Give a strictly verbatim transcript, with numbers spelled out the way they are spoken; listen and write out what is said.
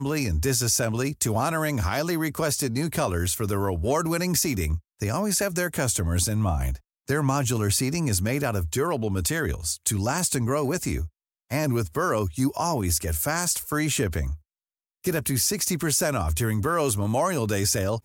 and disassembly to honoring highly requested new colors for their award-winning seating, they always have their customers in mind. Their modular seating is made out of durable materials to last and grow with you. And with Burrow, you always get fast, free shipping. Get up to sixty percent off during Burrow's Memorial Day sale